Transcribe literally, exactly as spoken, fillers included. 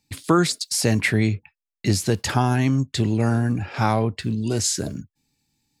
First century is the time to learn how to listen.